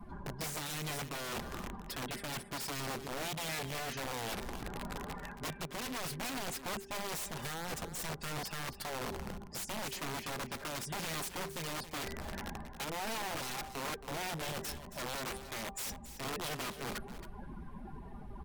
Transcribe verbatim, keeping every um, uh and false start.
design is about twenty-five percent reading usually. But the problem is building scripting is hard, sometimes hard to distinguish from each other because usually scripting aspect all need a lot of parts to end up with.